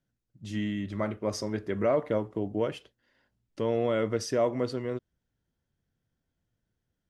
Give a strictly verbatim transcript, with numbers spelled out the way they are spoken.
de, de manipulação vertebral, que é algo que eu gosto. Então, é, vai ser algo mais ou menos